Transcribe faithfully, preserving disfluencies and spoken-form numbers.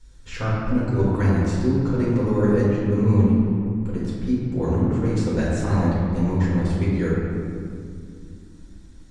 Sharp pinnacle of granite still cutting the lower edge of the moon, but its peak bore no trace of that silent and motionless figure.